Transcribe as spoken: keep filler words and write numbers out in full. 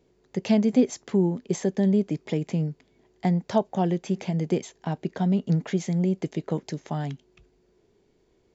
the candidates pool is certainly depleting and top quality candidates are becoming increasingly difficult to find